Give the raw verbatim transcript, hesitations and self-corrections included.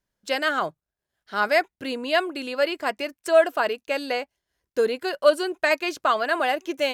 जेन्ना हांव, हांवें प्रिमियम डिलिव्हरीखातीर चड फारीक केल्ले, तरीकय अजून पॅकेज पावना म्हळ्यार कितें?